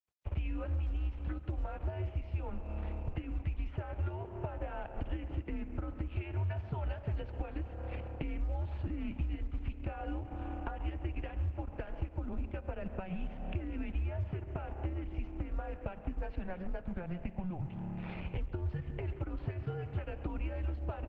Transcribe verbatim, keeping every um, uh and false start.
Si yo administro tomar la decisión de utilizarlo para eh, proteger unas zonas en las cuales hemos eh, identificado áreas de gran importancia ecológica para el país que deberían ser parte del sistema de parques nacionales naturales de Colombia. Entonces, el proceso de declaratoria de los parques